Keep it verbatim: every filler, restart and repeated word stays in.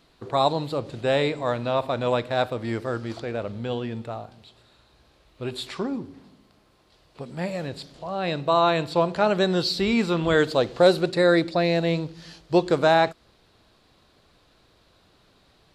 The problems of today are enough. I know like half of you have heard me say that a million times. But it's true. But man, it's flying by. And so I'm kind of in this season where it's like presbytery planning, Book of Acts.